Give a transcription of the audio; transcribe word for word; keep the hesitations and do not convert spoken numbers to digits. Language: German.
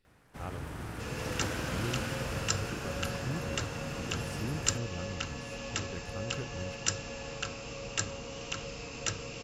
Hallo. Der Kranke